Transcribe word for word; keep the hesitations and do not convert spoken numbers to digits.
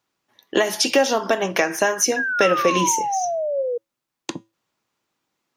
Las chicas rompen en cansancio, pero felices.